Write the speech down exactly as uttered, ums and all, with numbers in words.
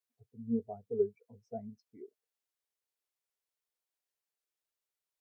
of the nearby village of Zanesfield.